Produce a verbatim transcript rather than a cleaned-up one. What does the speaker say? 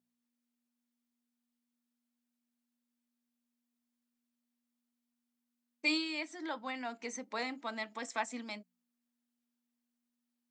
Sí, eso es lo bueno, que se pueden poner, pues, fácilmente.